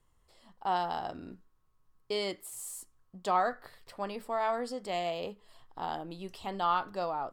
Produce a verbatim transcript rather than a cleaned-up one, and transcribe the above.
Um, it's dark twenty-four hours a day. Um, you cannot go out.